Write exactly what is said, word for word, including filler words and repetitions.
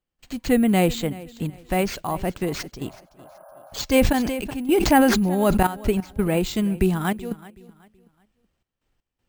Determination in face of adversity. Stefan, can you tell us more about the inspiration behind your